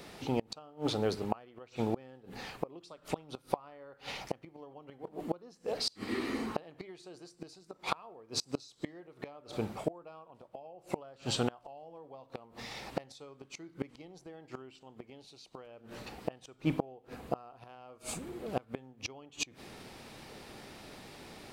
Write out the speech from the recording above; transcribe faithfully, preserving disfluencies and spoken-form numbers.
speaking in tongues, and there's the mighty rushing wind, and what looks like flames of fire, and people are wondering, what, what is this? And Peter says, this, this is the power, this is the Spirit of God that's been poured out onto all flesh, and so now all are welcome. And so the truth begins there in Jerusalem, begins to spread, and so people uh, have, have been joined to